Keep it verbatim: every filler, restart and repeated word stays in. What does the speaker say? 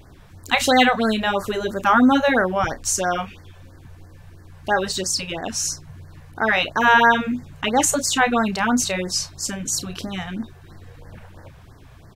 Actually, I don't really know if we live with our mother or what, so that was just a guess. Alright, um, I guess let's try going downstairs, since we can.